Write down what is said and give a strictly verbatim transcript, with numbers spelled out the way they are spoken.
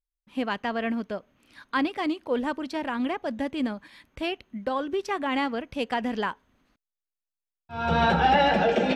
हे वातावरण होतं. अनेकांनी कोल्हापूरच्या रांगड्या पद्धतीनं थेट डॉल्बीच्या गाण्यावर ठेका धरला.